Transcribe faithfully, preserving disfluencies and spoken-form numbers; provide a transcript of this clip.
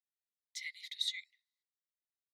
Tandeftersyn.